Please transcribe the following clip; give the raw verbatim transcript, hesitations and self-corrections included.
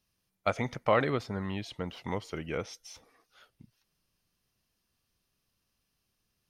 I think the party was an amusement for most of the guests.